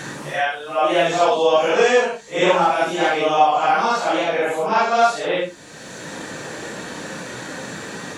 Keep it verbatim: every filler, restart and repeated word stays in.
Eh, lo habían echado todo a perder, era una plantilla que no daba para más, había que reformarlas. Eh.